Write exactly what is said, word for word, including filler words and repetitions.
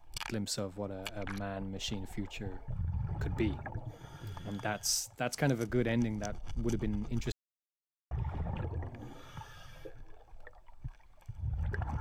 glimpse of what a, a man-machine future could be. And that's that's kind of a good ending that would have been interesting.